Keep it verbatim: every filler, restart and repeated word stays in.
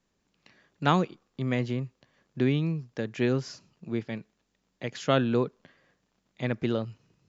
Now imagine doing the drills with an extra load and a pillar